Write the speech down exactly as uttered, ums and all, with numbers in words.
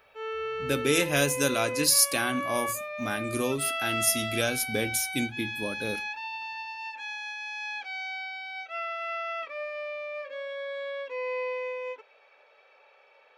The bay has the largest stand of mangroves and seagrass beds in Pittwater.